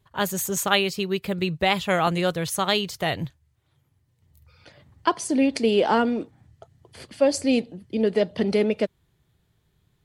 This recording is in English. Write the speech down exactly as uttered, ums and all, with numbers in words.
as a society we can be better on the other side then? Absolutely. Um, firstly, you know, the pandemic